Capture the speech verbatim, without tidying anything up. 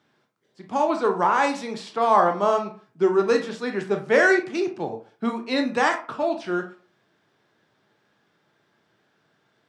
See, Paul was a rising star among the religious leaders, the very people who in that culture